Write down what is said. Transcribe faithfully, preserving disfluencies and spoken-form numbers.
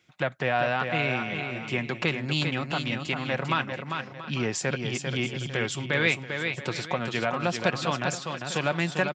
Plateada, eh, entiendo que el niño también tiene un hermano, y ese, y, y, y, y, pero es un bebé. Entonces, cuando llegaron las personas, solamente al